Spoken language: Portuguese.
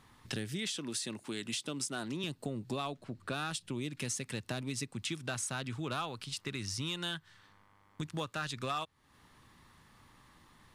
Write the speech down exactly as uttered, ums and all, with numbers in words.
Entrevista, Luciano Coelho. Estamos na linha com Glauco Castro, ele que é secretário executivo da S A D Rural aqui de Teresina. Muito boa tarde, Glauco.